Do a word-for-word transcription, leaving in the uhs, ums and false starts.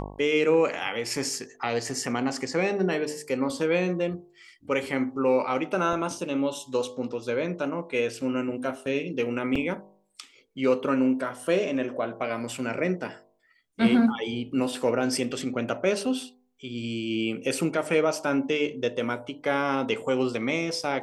pero a veces, a veces semanas que se venden, hay veces que no se venden. Por ejemplo, ahorita nada más tenemos dos puntos de venta, ¿no? Que es uno en un café de una amiga y otro en un café en el cual pagamos una renta. Uh-huh. Eh, ahí nos cobran ciento cincuenta pesos y es un café bastante de temática de juegos de mesa,